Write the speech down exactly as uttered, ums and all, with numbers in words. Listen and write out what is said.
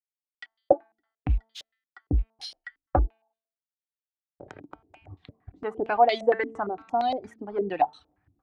Je laisse la parole à Isabelle Saint-Martin, historienne de l'art.